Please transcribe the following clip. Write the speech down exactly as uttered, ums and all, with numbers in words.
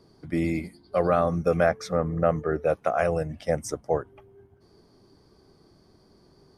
be around the maximum number that the island can support.